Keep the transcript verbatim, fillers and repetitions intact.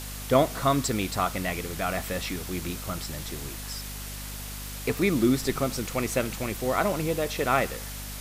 Don't come to me talking negative about F S U if we beat Clemson in two weeks. If we lose to Clemson twenty-seven twenty-four, I don't want to hear that shit either.